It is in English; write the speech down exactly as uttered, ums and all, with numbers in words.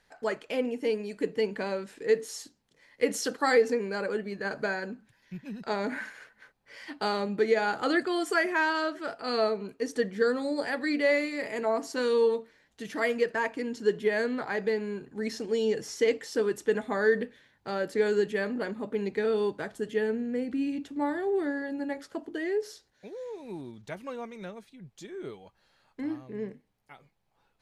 like anything you could think of. It's it's surprising that it would be that bad. Uh, um, but yeah, other goals I have um, is to journal every day and also to try and get back into the gym. I've been recently sick, so it's been hard uh, to go to the gym, but I'm hoping to go back to the gym maybe tomorrow or in the next couple days. Ooh, definitely let me know if you do. Mm-hmm. Um,